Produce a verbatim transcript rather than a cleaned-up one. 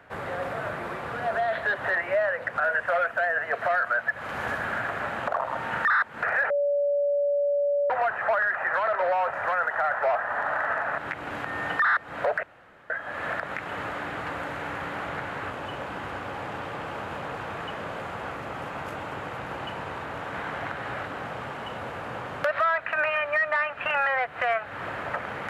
We have access to the attic on this other side of the apartment. Too much fire. She's running the wall. She's running the cock block. Okay. Woodlawn Command, you're nineteen minutes in.